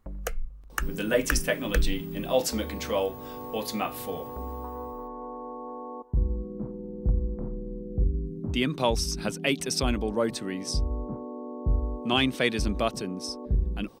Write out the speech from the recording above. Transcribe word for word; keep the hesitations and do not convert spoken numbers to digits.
with the latest technology in Ultimate Control Automap four. The Impulse has eight assignable rotaries, nine faders and buttons, and